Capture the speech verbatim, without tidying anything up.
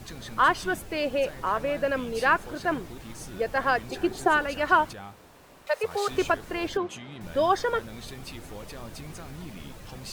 आश्वस्तेः आवेदनं निराकृतं यतः चिकित्सालयः क्षतिपूर्तिपत्रेषु दोषम